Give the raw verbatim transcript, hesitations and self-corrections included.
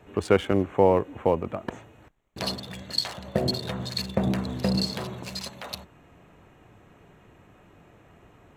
procession for, for the dance.